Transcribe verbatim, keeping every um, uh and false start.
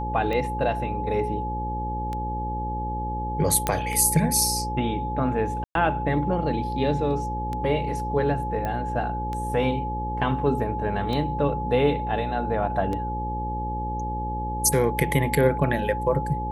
palestras en Grecia. ¿Los palestras? Sí, entonces A, templos religiosos, B, escuelas de danza, C, campos de entrenamiento, D, arenas de batalla. So, ¿qué tiene que ver con el deporte?